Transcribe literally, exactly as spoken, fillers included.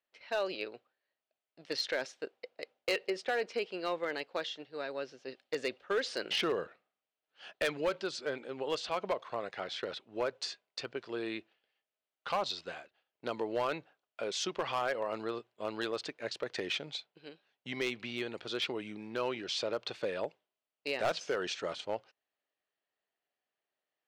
tell you the stress that it, it started taking over, and I questioned who I was as a as a person. Sure. And what does and, and well, let's talk about chronic high stress. What typically causes that? Number one, a super high or unreal, unrealistic expectations. Mm-hmm. You may be in a position where you know you're set up to fail. Yes. That's very stressful.